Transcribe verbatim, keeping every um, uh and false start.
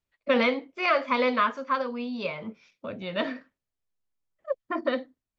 可能这样才能拿出他的威严，我觉得。